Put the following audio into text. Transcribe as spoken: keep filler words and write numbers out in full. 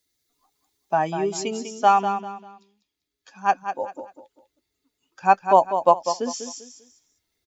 by using some cardboard, cardboard boxes